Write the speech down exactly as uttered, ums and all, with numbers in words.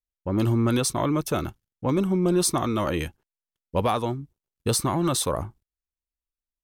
ومنهم من يصنع المتانة، ومنهم من يصنع النوعية، وبعضهم يصنعون السرعة.